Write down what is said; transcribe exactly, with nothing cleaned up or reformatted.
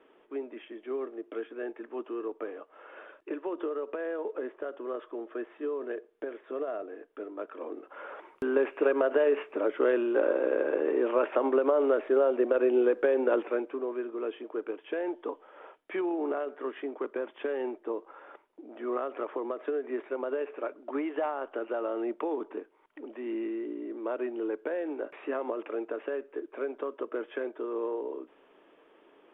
quindici giorni precedenti il voto europeo. Il voto europeo è stata una sconfissione personale per Macron. L'estrema destra, cioè il, il Rassemblement National di Marine Le Pen al trentuno virgola cinque per cento, più un altro cinque per cento di un'altra formazione di estrema destra guidata dalla nipote di Marine Le Pen, siamo al trentasette trentotto per cento